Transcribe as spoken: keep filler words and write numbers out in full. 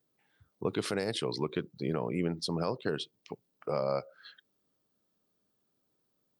Look at financials. Look at, you know, even some healthcare uh,